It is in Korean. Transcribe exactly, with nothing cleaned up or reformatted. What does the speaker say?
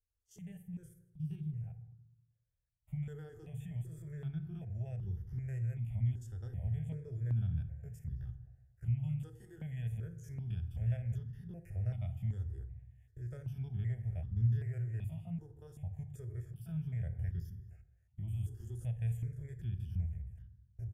씨비에스 뉴스 이재기입니다. 국내외 것없이 없었으면 끌어 모아도 국내에는 경유차가 여러 정도 운행을 하면 끝입니다. 근본적 해결을 위해서는 중국의 전향적 태도 변화가 중요한데요. 일단 중국 외교부가 문제 해결을 위해서 한국과 적극적으로 협상 중이라고 밝혔습니다. 요소수 부족 사태 숨통이 트일지 주목됩니다.